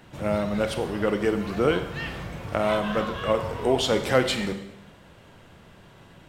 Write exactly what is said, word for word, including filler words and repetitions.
um, and that's what we've got to get them to do. Um, but also coaching them.